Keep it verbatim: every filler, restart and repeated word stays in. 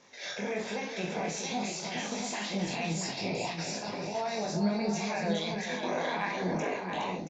Reflecting from his chest, such intense chaos, the boy was momentarily